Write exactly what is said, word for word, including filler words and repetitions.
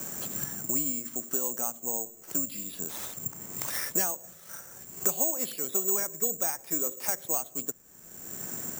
We fulfill God's law through Jesus. Now, the whole issue, so we have to go back to the text last week.